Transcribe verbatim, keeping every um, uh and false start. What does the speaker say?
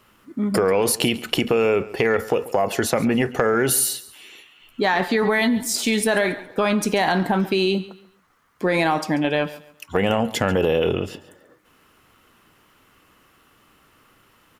Mm-hmm. Girls, keep keep a pair of flip-flops or something in your purse. Yeah, if you're wearing shoes that are going to get uncomfy, bring an alternative. Bring an alternative.